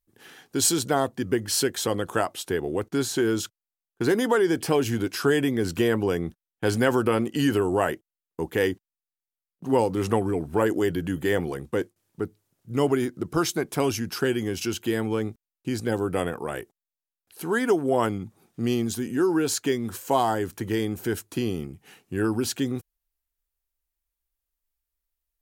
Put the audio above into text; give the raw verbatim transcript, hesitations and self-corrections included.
This is not the big six on the craps table. What this is, because anybody that tells you that trading is gambling has never done either right, okay? Well, there's no real right way to do gambling, but but nobody, the person that tells you trading is just gambling, he's never done it right. Three to one means that you're risking five to gain fifteen. You're risking